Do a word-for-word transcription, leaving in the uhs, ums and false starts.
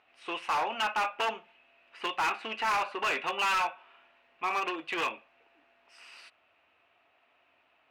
số sáu Natapong, số tám Su Chao, số bảy Thông Lao mang mang đội trưởng